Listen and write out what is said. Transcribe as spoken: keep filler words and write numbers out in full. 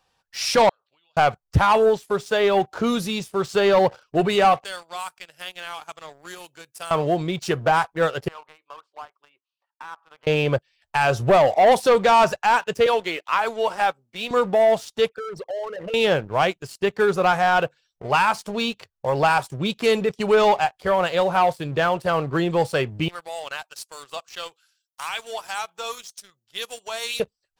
Sharp. Have towels for sale, koozies for sale. We'll be out there rocking, hanging out, having a real good time. We'll meet you back there at the tailgate most likely after the game as well. Also, guys, at the tailgate, I will have Beamer Ball stickers on hand, right? The stickers that I had last week or last weekend, if you will, at Carolina Ale House in downtown Greenville say Beamer Ball and at the Spurs Up Show. I will have those to give away